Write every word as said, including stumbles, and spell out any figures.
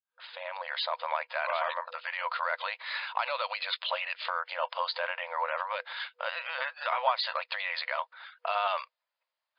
family or something like that, right. If I remember the video correctly. I know that we just played it for, you know, post-editing or whatever, but uh, I watched it like three days ago. Um,